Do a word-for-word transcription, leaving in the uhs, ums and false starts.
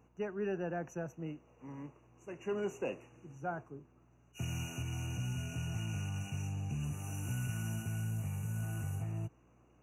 Get rid of that excess meat. Mm-hmm. It's like trimming a steak. Exactly.